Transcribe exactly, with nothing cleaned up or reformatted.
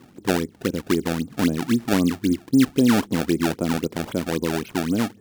projekt keretében, amely Izland, Liechtenstein és Norvégia támogatásával valósul meg,